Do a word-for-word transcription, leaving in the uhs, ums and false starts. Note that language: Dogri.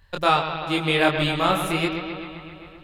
पता जे मेरा बीमा सेह्त